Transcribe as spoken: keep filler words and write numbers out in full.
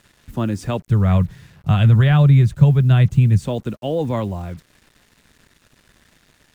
Fund has helped her out. Uh, and the reality is COVID nineteen has halted all of our lives.